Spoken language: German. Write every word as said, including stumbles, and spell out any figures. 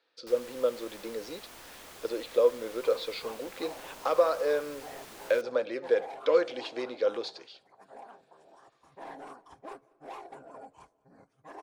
zusammen, wie man so die Dinge sieht. Also ich glaube, mir wird das ja schon gut gehen. Aber ähm, also mein Leben wäre deutlich weniger lustig.